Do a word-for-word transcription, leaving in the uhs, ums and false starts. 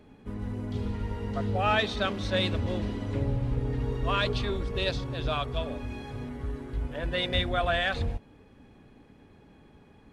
But why, some say, the moon? Why choose this as our goal? And they may well ask,